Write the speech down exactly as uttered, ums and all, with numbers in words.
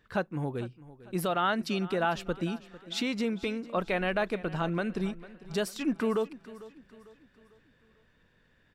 खत्म हो गई। इस दौरान चीन के राष्ट्रपति शी जिनपिंग और कनाडा के प्रधानमंत्री जस्टिन ट्रूडो